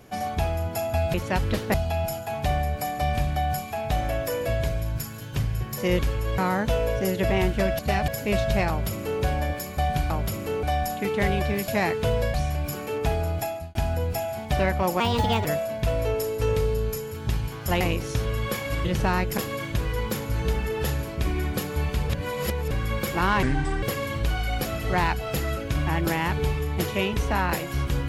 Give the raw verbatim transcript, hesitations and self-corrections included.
It's up to guitar, scissor banjo step, fishtail. Two turning two check. Circle away and together. Lace. Decide. Line. Wrap. Unwrap and change sides.